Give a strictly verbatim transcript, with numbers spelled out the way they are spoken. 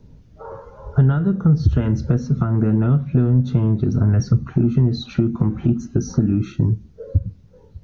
Another constraint specifying that no fluent changes unless occlusion is true completes this solution.